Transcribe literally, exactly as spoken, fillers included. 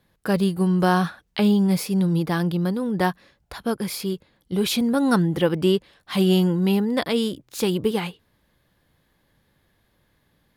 ꯀꯔꯤꯒꯨꯝꯕ ꯑꯩ ꯉꯁꯤ ꯅꯨꯃꯤꯗꯥꯡꯒꯤ ꯃꯅꯨꯡꯗ ꯊꯕꯛ ꯑꯁꯤ ꯂꯣꯏꯁꯤꯟꯕ ꯉꯝꯗ꯭ꯔꯕꯗꯤ ꯍꯌꯦꯡ ꯃꯦꯝꯅ ꯑꯩ ꯆꯩꯕ ꯌꯥꯏ꯫